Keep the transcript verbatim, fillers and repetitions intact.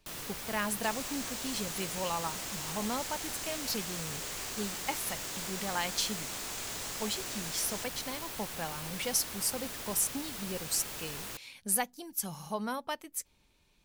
která zdravotní potíže vyvolala v homeopatickém ředění, její efekt bude léčivý. Požití sopečného popela může způsobit kostní výrůstky, zatímco homeopatický